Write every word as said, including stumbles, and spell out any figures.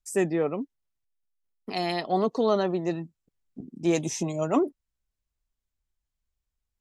hissediyorum. Ee, onu kullanabilir diye düşünüyorum.